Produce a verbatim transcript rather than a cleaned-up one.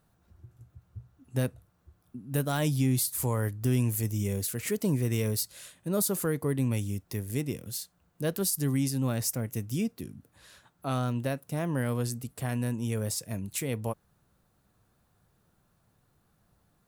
that that I used for doing videos, for shooting videos, and also for recording my YouTube videos. That was the reason why I started YouTube. Um, that camera was the Canon E O S M three. I bought